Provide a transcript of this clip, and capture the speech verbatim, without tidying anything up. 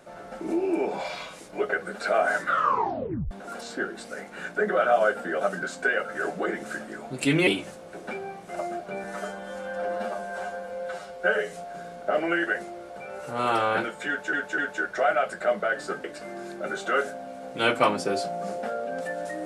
Ooh, look at the time. Seriously, think about how I feel having to stay up here waiting for you. Give me. Hey, I'm leaving. Uh, In the future, future, try not to come back so late. Understood? No promises.